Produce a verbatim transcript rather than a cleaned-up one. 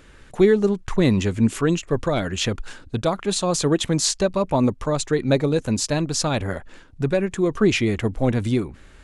Queer little twinge of infringed proprietorship, the doctor saw Sir Richmond step up on the prostrate megalith and stand beside her, the better to appreciate her point of view.